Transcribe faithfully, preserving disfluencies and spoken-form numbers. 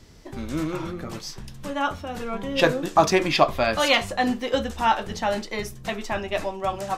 Oh, God. Without further ado... Chef, I'll take my shot first. Oh, yes, and the other part of the challenge is every time they get one wrong, they have